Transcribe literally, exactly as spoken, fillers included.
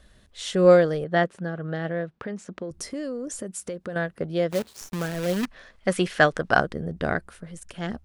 "Surely that's not a matter of principle, too," said Stepan Arkadyevitch, smiling, as he felt about in the dark for his cap.